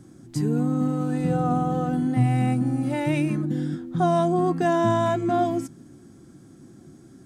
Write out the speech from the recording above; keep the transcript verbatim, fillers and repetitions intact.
To your name, oh God, most